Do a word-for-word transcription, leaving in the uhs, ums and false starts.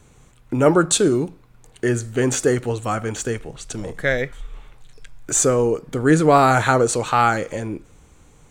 Number two is Vince Staples by Vince Staples to me. Okay. So the reason why I have it so high, and